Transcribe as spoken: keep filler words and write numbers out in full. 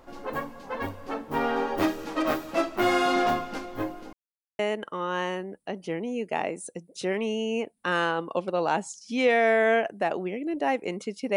On a journey, you guys, a journey um, over the last year that we're going to dive into today.